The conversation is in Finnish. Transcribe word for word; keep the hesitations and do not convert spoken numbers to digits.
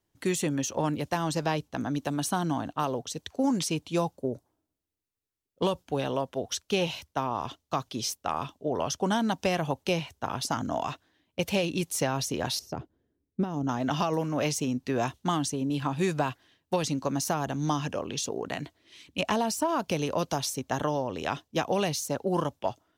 kysymys on, ja tämä on se väittämä, mitä mä sanoin aluksi, että kun sitten joku loppujen lopuksi kehtaa kakistaa ulos, kun Anna Perho kehtaa sanoa, että hei itse asiassa mä oon aina halunnut esiintyä, mä oon siinä ihan hyvä, voisinko mä saada mahdollisuuden, niin älä saakeli ota sitä roolia ja ole se Urpo,